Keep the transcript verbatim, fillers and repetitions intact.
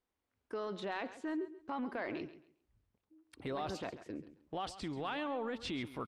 Michael Jackson? Paul McCartney. He Michael lost Jackson. Lost to Lionel Richie for